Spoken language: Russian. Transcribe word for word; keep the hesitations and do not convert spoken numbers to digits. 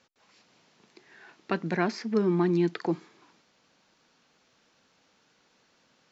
подбрасываю монетку.